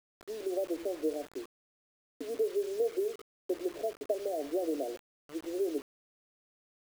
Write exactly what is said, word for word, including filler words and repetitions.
plus il aura de chances de rater. Si vous devez nommer, faites-le principalement en bien et mal. Vous pouvez le